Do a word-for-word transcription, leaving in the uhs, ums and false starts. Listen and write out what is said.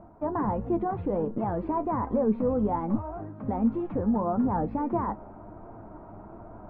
德玛卸妆水秒杀价六十欧元，兰芝唇膜秒杀价